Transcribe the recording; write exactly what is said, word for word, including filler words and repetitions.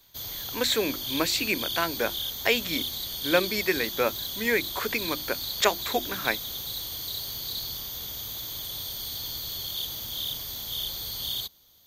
ꯑꯃꯁꯨꯡ ꯃꯁꯤꯒꯤ ꯃꯇꯥꯡꯗ ꯑꯩꯒꯤ ꯂꯝꯕꯤꯗ ꯂꯩꯕ ꯃꯤꯑꯣꯏ ꯈꯨꯗꯤꯡꯃꯛꯇ ꯆꯥꯎꯊꯣꯛꯅ ꯍꯥꯏ꯫